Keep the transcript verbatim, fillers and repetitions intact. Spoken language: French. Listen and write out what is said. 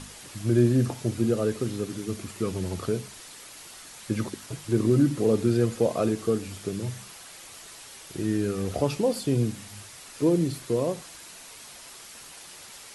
Je mets les livres qu'on devait lire à l'école, je les avais déjà tous lus avant de rentrer. Et du coup, je l'ai relu pour la deuxième fois à l'école, justement. Et euh, franchement, c'est une bonne histoire.